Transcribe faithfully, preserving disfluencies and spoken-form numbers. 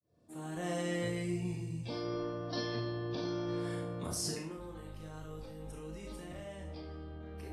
Farei, ma se non è chiaro dentro di te